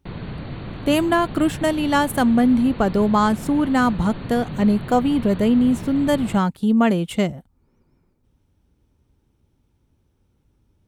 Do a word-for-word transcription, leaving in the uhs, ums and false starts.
તેમના કૃષ્ણલીલા સંબંધી પદોમાં સૂરના ભક્ત અને કવિ હૃદયની સુંદર ઝાંખી મળે છે.